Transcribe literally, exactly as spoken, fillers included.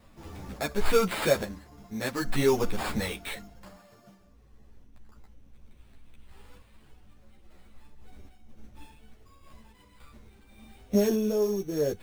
Episode seven. Never deal with a snake. Hello there,